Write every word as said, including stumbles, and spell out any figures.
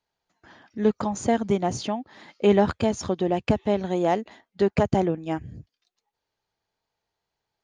Le Concert des Nations et l'Orchestre de la Capella Reial de Catalunya.